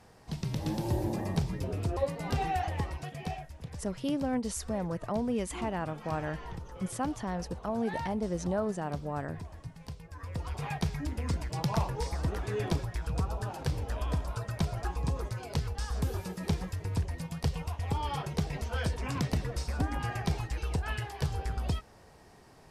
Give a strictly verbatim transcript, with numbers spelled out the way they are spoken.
So he learned to swim with only his head out of water, and sometimes with only the end of his nose out of water.